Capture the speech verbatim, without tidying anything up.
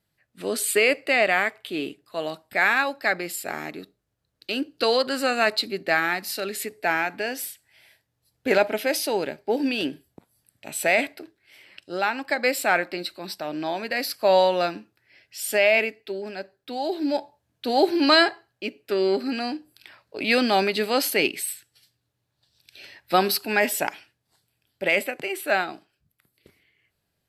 você terá que colocar o cabeçalho em todas as atividades solicitadas pela professora, por mim, tá certo? Lá no cabeçalho tem de constar o nome da escola, série, turma, turmo, turma e turno e o nome de vocês. Vamos começar. Preste atenção.